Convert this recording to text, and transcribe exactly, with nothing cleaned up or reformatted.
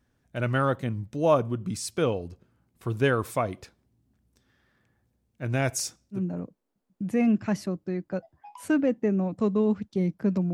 and American blood would be spilled for their fight. And that's the... 全箇所というか、すべての都道府県行くのも